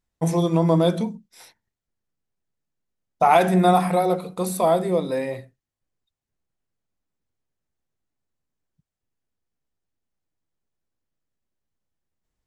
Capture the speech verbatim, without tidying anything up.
المفروض ان هم ماتوا. عادي ان انا احرق لك القصة عادي ولا ايه؟